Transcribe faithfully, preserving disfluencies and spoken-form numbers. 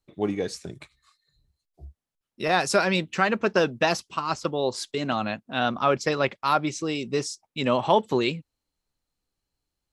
What do you guys think? Yeah. So, I mean, trying to put the best possible spin on it. Um, I would say like, obviously this, you know, hopefully